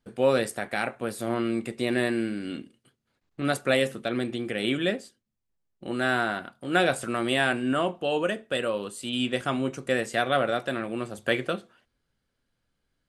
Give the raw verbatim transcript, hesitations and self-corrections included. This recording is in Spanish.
puedo destacar, pues son que tienen unas playas totalmente increíbles, una, una gastronomía no pobre, pero sí deja mucho que desear, la verdad, en algunos aspectos.